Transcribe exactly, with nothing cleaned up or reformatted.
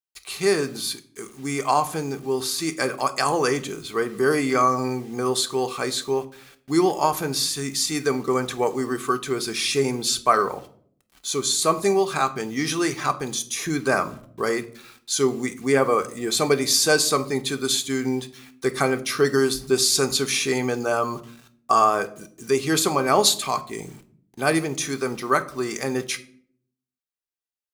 kids, we often will see at all ages, right? Very young, middle school, high school, we will often see, see them go into what we refer to as a shame spiral. So something will happen, usually happens to them, right? So we, we have a, you know, somebody says something to the student that kind of triggers this sense of shame in them. Uh, they hear someone else talking, not even to them directly, and it